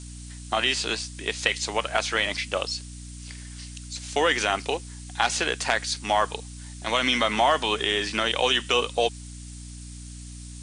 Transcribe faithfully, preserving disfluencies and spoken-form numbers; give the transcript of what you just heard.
Now this is the effect, so what Acid Rain actually does. So for example, acid attacks marble, and what I mean by marble is, you know, all your build all